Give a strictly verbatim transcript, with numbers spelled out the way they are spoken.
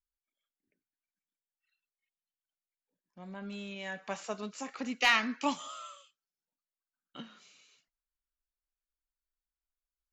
Mamma mia, è passato un sacco di tempo.